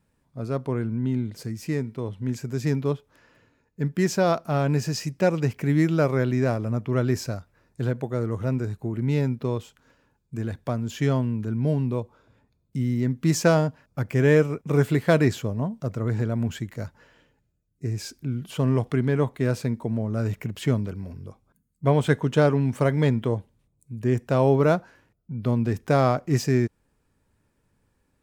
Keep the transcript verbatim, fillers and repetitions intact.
allá por el mil seiscientos, mil setecientos, empieza a necesitar describir la realidad, la naturaleza. Es la época de los grandes descubrimientos, de la expansión del mundo, y empieza a querer reflejar eso, ¿no?, a través de la música. Es, son los primeros que hacen como la descripción del mundo. Vamos a escuchar un fragmento de esta obra donde está ese